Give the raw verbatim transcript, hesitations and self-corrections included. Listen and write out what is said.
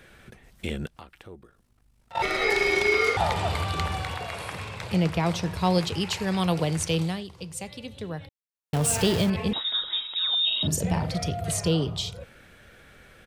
in October. In a Goucher College atrium on a Wednesday night, Executive Director Neil Staton is about to take the stage.